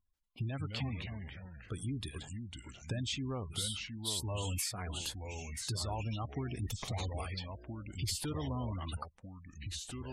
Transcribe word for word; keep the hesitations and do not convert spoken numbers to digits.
He never, never came, came, but you did. But you did. Then she rose, then she rose slow and silent, slow and dissolving silent, upward into cloud light. He stood alone on the upward. He stood